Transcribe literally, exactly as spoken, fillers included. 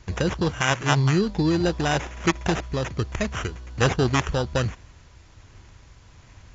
This will have a new Gorilla Glass Victus Plus protection. This will be twelve point